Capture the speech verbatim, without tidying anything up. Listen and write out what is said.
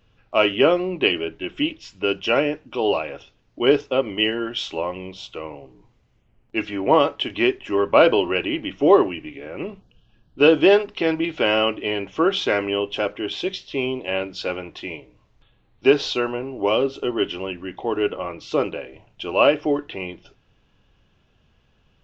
A young David defeats the giant Goliath with a mere slung stone. If you want to get your Bible ready before we begin, the event can be found in First Samuel chapter sixteen and seventeen. This sermon was originally recorded on Sunday, July fourteenth,